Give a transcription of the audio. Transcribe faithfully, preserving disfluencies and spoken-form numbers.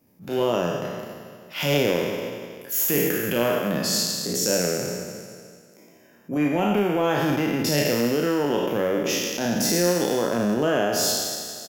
blood, hail, thick darkness, et cetera. We wonder why he didn't take a literal approach until or unless